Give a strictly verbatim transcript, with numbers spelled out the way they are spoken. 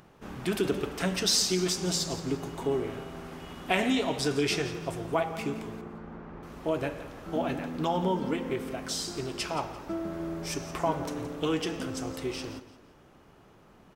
Due to the potential seriousness of leukochoria, any observation of a white pupil or, that, or an abnormal red reflex in a child should prompt an urgent consultation.